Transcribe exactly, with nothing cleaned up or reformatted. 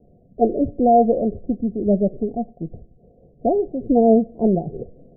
Und ich glaube, uns tut diese Übersetzung auch gut. Ja, es ist mal anders.